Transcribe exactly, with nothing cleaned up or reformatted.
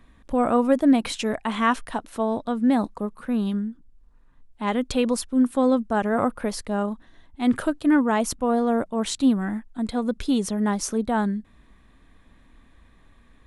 Pour over the mixture a half cupful of milk or cream. Add a tablespoonful of butter or Crisco and cook in a rice boiler or steamer until the peas are nicely done.